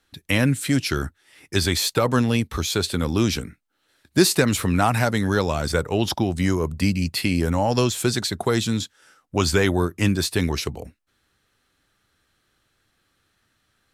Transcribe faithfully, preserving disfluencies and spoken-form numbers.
and future is a stubbornly persistent illusion. This stems from not having realized that old-school view of D D T and all those physics equations was they were indistinguishable.